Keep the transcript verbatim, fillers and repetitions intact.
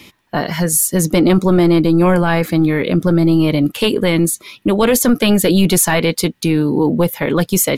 uh, has has been implemented in your life, and you're implementing it in Caitlin's. You know, what are some things that you decided to do with her? Like you said,